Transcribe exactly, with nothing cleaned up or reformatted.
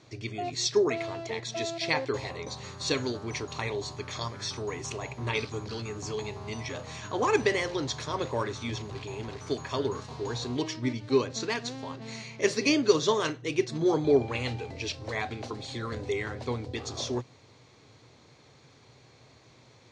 To give you any story context, just chapter headings, several of which are titles of the comic stories, like Night of a Million Zillion Ninja. A lot of Ben Edlund's comic art is used in the game, in full color, of course, and looks really good, so that's fun. As the game goes on, it gets more and more random, just grabbing from here and there and throwing bits of source